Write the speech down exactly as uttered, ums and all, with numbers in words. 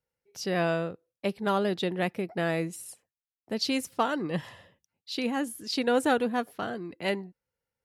uh, acknowledge and recognize that she's fun. She has she knows how to have fun, and